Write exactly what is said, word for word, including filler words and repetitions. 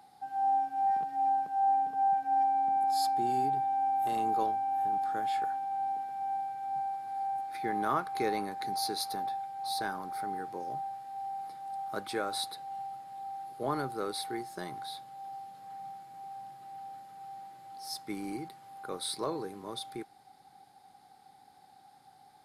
Speed, angle, and pressure. If you're not getting a consistent sound from your bowl, adjust one of those three things. Speed, go slowly. Most people